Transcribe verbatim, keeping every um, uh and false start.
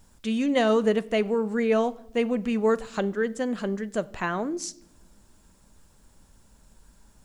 Do you know that if they were real, they would be worth hundreds and hundreds of pounds?